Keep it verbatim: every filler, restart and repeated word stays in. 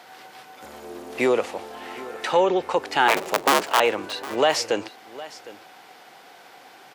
Beautiful. Total cook time for both items, less than